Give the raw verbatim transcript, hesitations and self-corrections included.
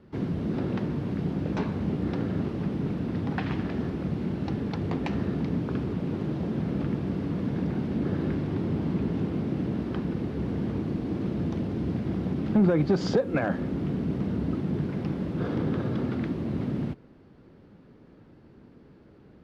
Seems like it's just sitting there.